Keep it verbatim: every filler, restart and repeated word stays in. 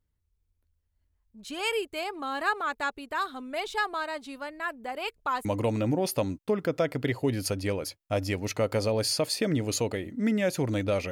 જે રીતે મારા માતા-પિતા હંમેશા મારા જીવનના દરેક પાસામાં огромным ростом, только так и приходится делать. А девушка оказалась совсем невысокой, миниатюрной даже.